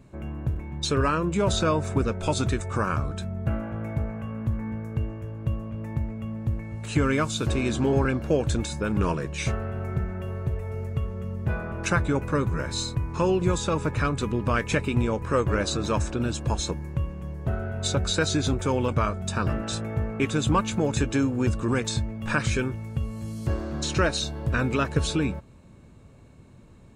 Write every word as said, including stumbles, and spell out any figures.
Surround yourself with a positive crowd. Curiosity is more important than knowledge. Track your progress. Hold yourself accountable by checking your progress as often as possible. Success isn't all about talent. It has much more to do with grit, passion, stress, and lack of sleep.